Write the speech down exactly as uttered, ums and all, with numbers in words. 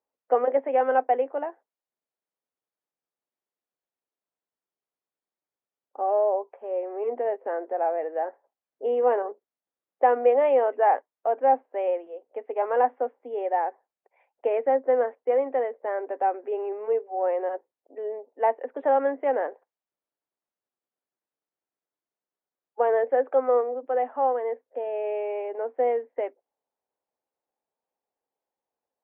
¿Cómo es que se llama la película? Oh, ok, muy interesante, la verdad. Y bueno, también hay otra, otra serie que se llama La Sociedad, que esa es demasiado interesante también y muy buena. ¿La has escuchado mencionar? Bueno, eso es como un grupo de jóvenes que, no sé, se